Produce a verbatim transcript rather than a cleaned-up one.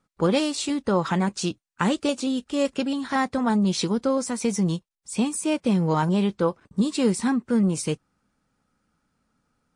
ボレーシュートを放ち、相手 ジーケー ケビン・ハートマンに仕事をさせずに先制点を挙げるとにじゅうさんぷんに設